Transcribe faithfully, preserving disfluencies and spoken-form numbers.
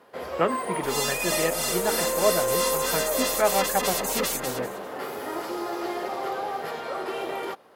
Sonstige Dokumente werden je nach Erfordernis und verfügbarer Kapazität übersetzt.